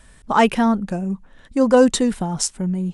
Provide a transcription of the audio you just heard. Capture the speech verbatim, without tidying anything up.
I can't go. You'll go too fast for me.